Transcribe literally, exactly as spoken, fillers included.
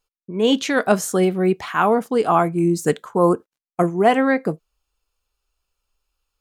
Nature of Slavery powerfully argues that, quote, a rhetoric of